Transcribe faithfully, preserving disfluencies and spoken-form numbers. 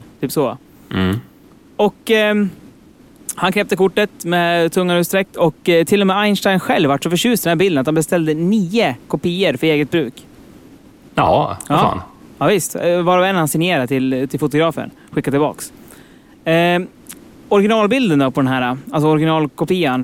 Typ så. Mm. Och eh, han knäppte kortet med tungan utsträckt. Och eh, till och med Einstein själv var så förtjust i den här bilden att han beställde nio kopior för eget bruk. Ja, vad fan. Ja, ja visst. Varav en han signerade till, till fotografen. Skickade tillbaks. Eh, originalbilden då på den här, alltså originalkopian,